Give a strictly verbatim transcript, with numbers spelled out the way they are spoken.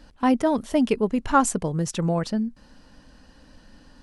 "I don't think it will be possible, Mister Morton."